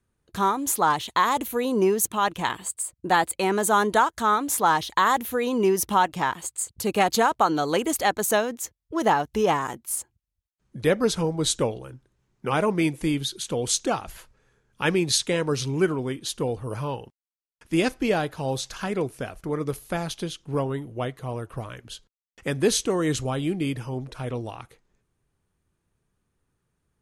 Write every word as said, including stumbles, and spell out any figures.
com slash ad-free news podcasts. That's amazon.com slash ad-free news podcasts to catch up on the latest episodes without the ads. Deborah's home was stolen. No, I don't mean thieves stole stuff. I mean scammers literally stole her home. The F B I calls title theft one of the fastest growing white-collar crimes. And this story is why you need Home Title Lock.